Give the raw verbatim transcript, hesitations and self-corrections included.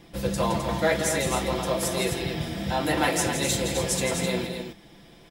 For Tom, great to see him up on top stiff. Um, that makes an additional points champion.